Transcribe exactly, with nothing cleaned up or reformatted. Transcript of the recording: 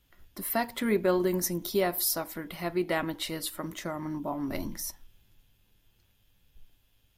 The factory buildings in Kiev suffered heavy damages from German bombings.